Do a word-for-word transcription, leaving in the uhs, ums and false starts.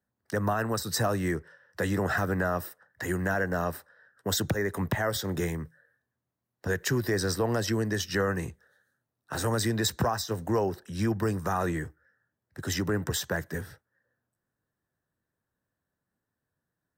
The mind wants to tell you that you don't have enough, that you're not enough, wants to play the comparison game. But the truth is, as long as you're in this journey, as long as you're in this process of growth, you bring value because you bring perspective.